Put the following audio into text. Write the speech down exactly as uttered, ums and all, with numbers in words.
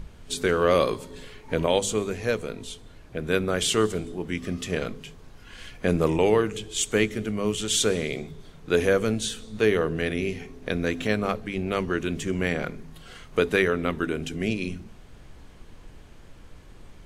thereof, and also the heavens, and then thy servant will be content. And the Lord spake unto Moses, saying, The heavens, they are many, and they cannot be numbered unto man, but they are numbered unto me.